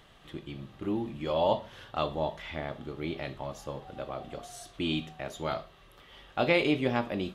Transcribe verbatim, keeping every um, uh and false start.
to improve your uh, vocabulary and also about your speed as well. Okay, if you have any